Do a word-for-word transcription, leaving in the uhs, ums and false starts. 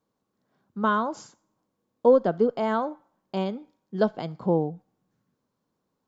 Miles O W L and Love and Co